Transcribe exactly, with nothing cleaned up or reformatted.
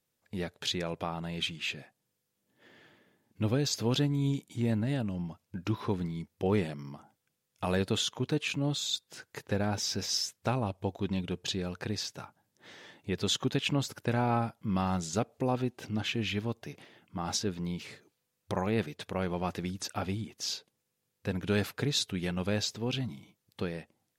jak přijal Pána Ježíše. Nové stvoření je nejenom duchovní pojem, ale je to skutečnost, která se stala, pokud někdo přijal Krista. Je to skutečnost, která má zaplavit naše životy, má se v nich projevit, projevovat víc a víc. Ten, kdo je v Kristu, je nové stvoření. To je